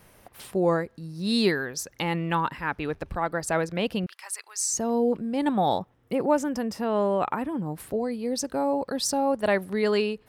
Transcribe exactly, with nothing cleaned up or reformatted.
for years and not happy with the progress I was making because it was so minimal. It wasn't until, I don't know, four years ago or so that I really